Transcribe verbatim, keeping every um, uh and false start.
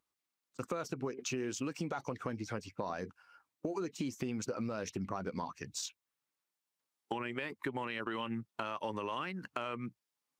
The first of which is, looking back on twenty twenty-five, what were the key themes that emerged in private markets? Morning, Mick. Good morning, everyone uh, on the line. Um,